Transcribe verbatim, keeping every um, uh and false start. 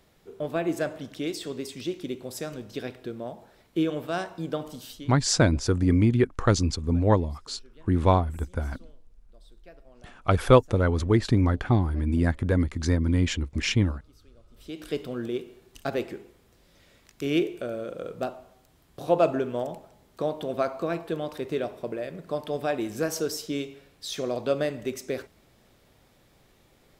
On va les impliquer sur des sujets qui les concernent directement et on va identifier. My sense of the immediate presence of the Morlocks revived at that. I felt that I was wasting my time in the academic examination of machinery. Traitons-les avec eux. Et euh, bah, probablement, quand on va correctement traiter leurs problèmes, quand on va les associer sur leur domaine d'expertise,